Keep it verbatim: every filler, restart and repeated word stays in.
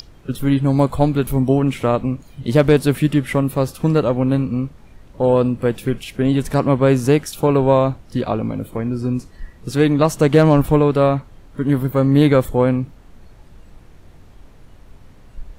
Jetzt will ich nochmal komplett vom Boden starten. Ich habe jetzt auf YouTube schon fast hundert Abonnenten. Und bei Twitch bin ich jetzt gerade mal bei sechs Follower, die alle meine Freunde sind. Deswegen lasst da gerne mal ein Follow da. Würde mich auf jeden Fall mega freuen.